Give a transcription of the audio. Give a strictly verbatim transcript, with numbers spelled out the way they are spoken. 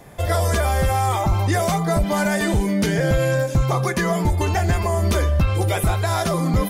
Yo, go para you, me. Pakudiwa mukunda na mombe. Ukasadaro uno